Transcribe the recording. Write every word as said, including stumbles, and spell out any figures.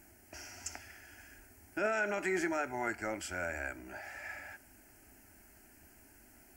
I'm not easy, my boy, can't say I am.